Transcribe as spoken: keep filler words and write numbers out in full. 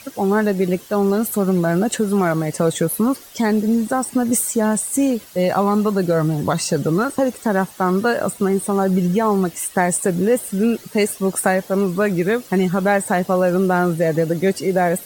onlarla birlikte onların sorunlarına çözüm aramaya çalışıyorsunuz. Kendinizi aslında bir siyasi e, alanda da görmeye başladınız. Her iki taraftan da aslında insanlar bilgi almak isterse bile sizin Facebook sayfanıza girip hani haber sayfalarından ziyade ya da göç idaresi